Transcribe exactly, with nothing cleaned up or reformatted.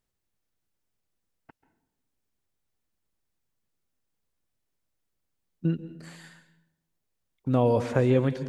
N- Nossa, aí é muito